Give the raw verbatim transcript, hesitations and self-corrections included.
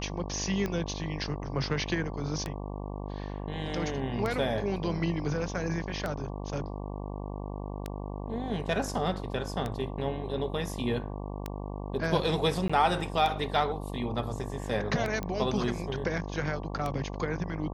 tinha uma piscina, tinha uma churrasqueira, coisas assim. Hum, então, tipo, não era certo. um condomínio, mas era essa área fechada, sabe? Hum, interessante, interessante. Não, eu não conhecia. Eu, é. eu não conheço nada de, de Cabo Frio, dá pra ser sincero. Cara, né? é bom Falando porque isso, é muito né? perto de Arraial do Cabo, é tipo quarenta minutos.